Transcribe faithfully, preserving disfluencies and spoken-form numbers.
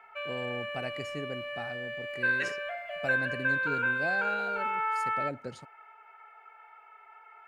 ¿O para qué sirve el pago? Porque para el mantenimiento del lugar se paga el personal.